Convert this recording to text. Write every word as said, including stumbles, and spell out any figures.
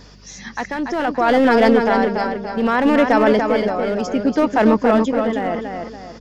Accanto alla quale una grande targa di marmo recava alle stelle d'oro, Istituto Farmacologico della R.